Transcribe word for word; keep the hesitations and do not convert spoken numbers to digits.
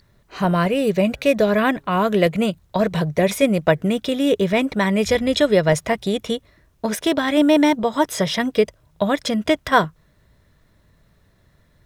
हमारे इवेंट के दौरान आग लगने और भगदड़ से निपटने के लिए इवेंट मैनेजर ने जो व्यवस्था की थी, उसके बारे में मैं बहुत सशंकित और चिंतित था।